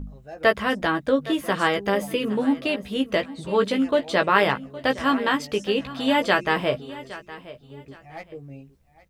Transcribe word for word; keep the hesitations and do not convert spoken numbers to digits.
तथा दांतों की सहायता से मुंह के भीतर भोजन को चबाया तथा मैस्टिकेट किया जाता है।